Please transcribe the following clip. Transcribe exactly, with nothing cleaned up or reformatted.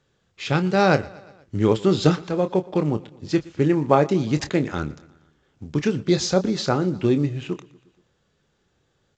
شاندار! مےٚ اوس نہٕ زانٛہہ توقع کوٚرمت ز فلم واتہ یتھ کٔنۍ اند۔ بہٕ چھس بے صبری سان دویمہ حصک